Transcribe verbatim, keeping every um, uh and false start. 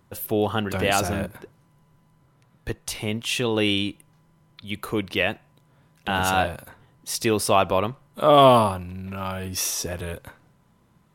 four hundred thousand potentially you could get. Don't uh, say it. Steele Sidebottom. Oh, no, he said it.